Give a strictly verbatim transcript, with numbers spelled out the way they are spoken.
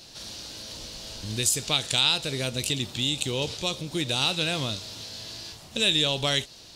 Vamos descer pra cá, tá ligado? Naquele pique. Opa, com cuidado, né, mano? Olha ali, ó, o barquinho.